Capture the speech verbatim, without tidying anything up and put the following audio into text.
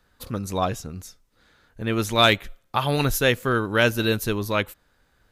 license, and it was like, I want to say for residents it was like